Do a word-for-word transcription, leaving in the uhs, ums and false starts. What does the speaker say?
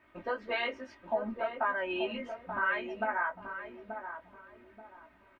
Muitas vezes compra para eles mais barato.